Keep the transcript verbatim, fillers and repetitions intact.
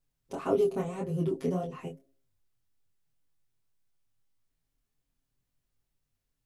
حاولي تقنعيها بهدوء كده ولا حاجة.